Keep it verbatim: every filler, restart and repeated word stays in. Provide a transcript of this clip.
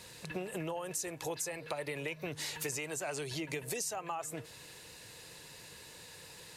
neunzehn Prozent bei den Linken. Wir sehen es also hier gewissermaßen